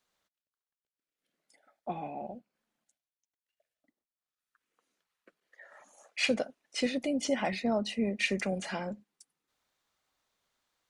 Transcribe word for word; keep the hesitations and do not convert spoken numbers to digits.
哦，是的，其实定期还是要去吃中餐。